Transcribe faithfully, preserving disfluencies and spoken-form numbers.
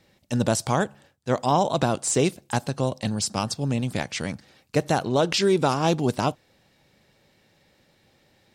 And the best part? They're all about safe, ethical, and responsible manufacturing. Get that luxury vibe without...